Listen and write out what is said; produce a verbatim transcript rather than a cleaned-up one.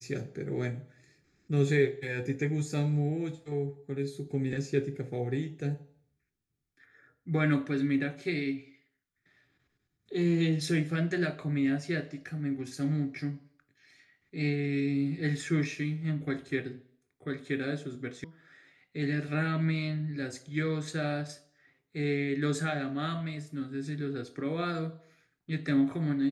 pero bueno, no sé, ¿a ti te gusta mucho? ¿Cuál es tu comida asiática favorita? Bueno, pues mira que eh, soy fan de la comida asiática, me gusta mucho. Eh, el sushi en cualquier, cualquiera de sus versiones. El ramen, las gyozas, eh, los adamames, no sé si los has probado. Yo tengo como una